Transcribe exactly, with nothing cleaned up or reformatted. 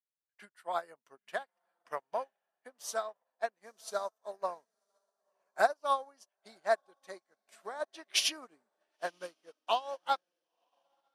to try and protect, promote himself and himself alone. As always, he had to take a tragic shooting and make it all up